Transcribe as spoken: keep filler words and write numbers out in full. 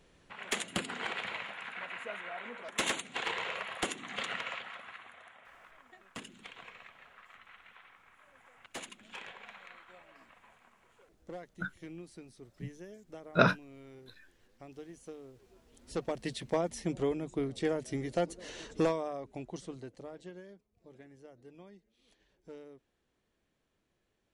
Ma ti sa sgare, mi trovi. Practic nu sunt surprize, dar am, am dorit să, să participați împreună cu ceilalți invitați la concursul de tragere organizat de noi.